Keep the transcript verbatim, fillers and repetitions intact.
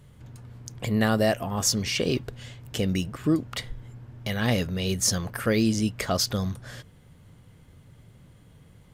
And now that awesome shape can be grouped. And I have made some crazy custom